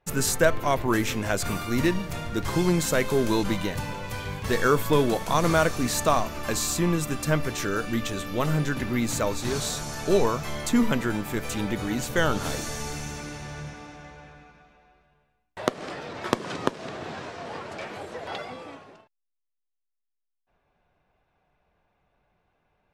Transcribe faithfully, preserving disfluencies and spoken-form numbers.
The step operation has completed, the cooling cycle will begin. The airflow will automatically stop as soon as the temperature reaches one hundred degrees Celsius or two hundred fifteen degrees Fahrenheit.